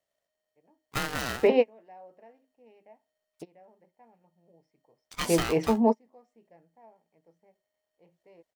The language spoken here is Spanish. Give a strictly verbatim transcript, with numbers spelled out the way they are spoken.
¿no? Pero la otra disquera era donde estaban los músicos. Que esos músicos sí cantaban. Entonces, este,